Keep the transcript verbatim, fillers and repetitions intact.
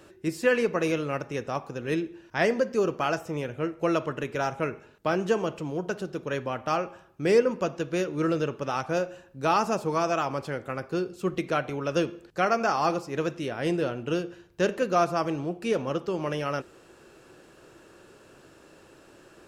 இஸ்ரேலிய படைகள் நடத்திய தாக்குதலில் ஐம்பத்தி ஒரு பாலஸ்தீனியர்கள் கொல்லப்பட்டிருக்கிறார்கள். பஞ்சம் மற்றும் ஊட்டச்சத்து குறைபாட்டால் மேலும் பத்து பேர் உயிரிழந்திருப்பதாக காசா சுகாதார அமைச்சக கணக்கு சுட்டிக்காட்டியுள்ளது. கடந்த ஆகஸ்ட் இருபத்தி ஐந்து அன்று தெற்கு காசாவின் முக்கிய மருத்துவமனையான